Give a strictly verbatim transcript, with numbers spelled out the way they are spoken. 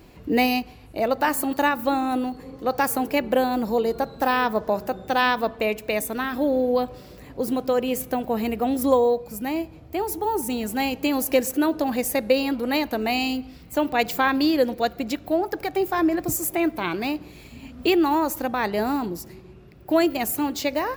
né? É, lotação travando, lotação quebrando, roleta trava, porta trava, perde peça na rua. Os motoristas estão correndo igual uns loucos, né? Tem uns bonzinhos, né? E tem uns aqueles que não estão recebendo, né, também. São pai de família, não pode pedir conta porque tem família para sustentar, né? E nós trabalhamos com a intenção de chegar